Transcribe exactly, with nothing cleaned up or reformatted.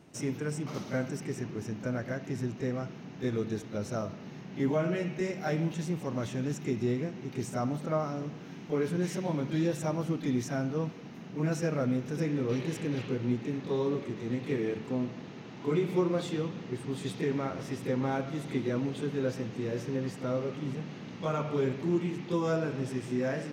Cifras importantes que se presentan acá, que es el tema de los desplazados. Igualmente hay muchas informaciones que llegan y que estamos trabajando, por eso en este momento ya estamos utilizando unas herramientas tecnológicas que nos permiten todo lo que tiene que ver con, con información. Es un sistema, sistema ARGIS que ya muchas de las entidades en el estado lo utilizan para poder cubrir todas las necesidades.